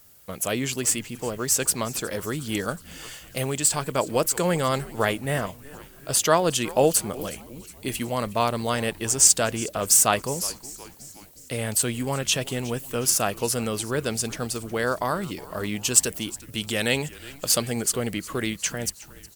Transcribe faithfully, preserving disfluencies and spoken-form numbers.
months. I usually see people every six months or every year, and we just talk about what's going on right now. Astrology, ultimately, if you want to bottom line it, is a study of cycles. And so you want to check in with those cycles and those rhythms in terms of where are you? Are you just at the beginning of something that's going to be pretty trans-